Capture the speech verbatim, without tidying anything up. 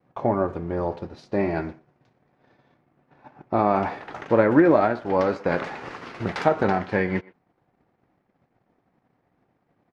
corner of the mill to the stand. Uh, what I realized was that the cut that I'm taking